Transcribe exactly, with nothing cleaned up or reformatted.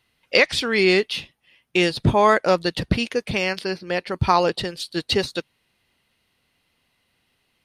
X Ridge is part of the Topeka, Kansas Metropolitan Statistical Area.